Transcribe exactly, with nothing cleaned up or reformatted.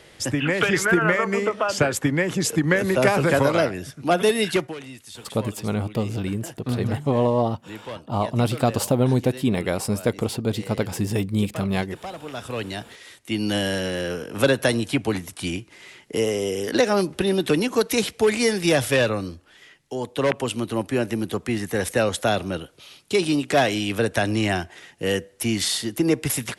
Στην έχει στημένη, σας την έχει στημένη κάθε φορά. Skla, teď se jmenuje Hotel Zlín, se to přejmenovalo. A ona říká, to stavil můj tatínek. Já jsem si tak pro sebe říkal, tak asi zedník tam nějak. Πάρα πολλά χρόνια την βρετανική πολιτική. Λέγαμε πριν με τον Νίκο ότι έχει πολύ ενδιαφέρον ο τρόπος με τον οποίο αντιμετωπίζει τελευταία ο Στάρμερ και γενικά η Βρετανία ε, της, την επιθετικότητα.